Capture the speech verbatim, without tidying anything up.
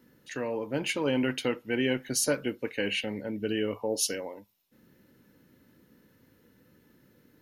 Kestrel eventually undertook video cassette duplication and video wholesaling.